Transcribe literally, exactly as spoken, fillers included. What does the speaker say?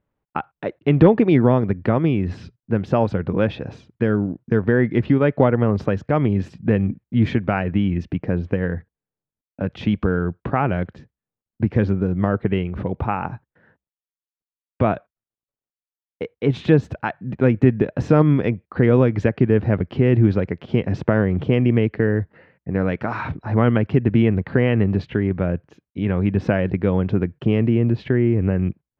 I, I, and don't get me wrong, the gummies themselves are delicious. They're they're very. If you like watermelon slice gummies, then you should buy these because they're a cheaper product because of the marketing faux pas. But it's just I, like, did some Crayola executive have a kid who's like a can, aspiring candy maker, and they're like, ah, I wanted my kid to be in the crayon industry, but you know he decided to go into the candy industry, and then